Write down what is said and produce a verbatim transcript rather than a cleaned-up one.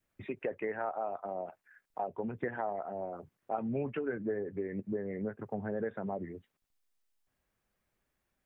crisis que aqueja a, a, a, ¿cómo es que es? a, a, a muchos de, de, de, de nuestros congéneres samarios.